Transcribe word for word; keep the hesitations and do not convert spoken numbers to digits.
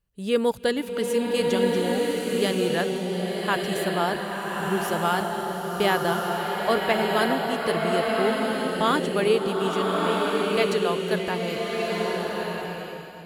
یہ مختلف قسم کے جنگجوؤں یعنی رتھ، ہاتھی سوار، گھڑ سوار، پیادہ اور پہلوانوں کی تربیت کو پانچ بڑے ڈویژنوں میں کیٹلاگ کرتا ہے۔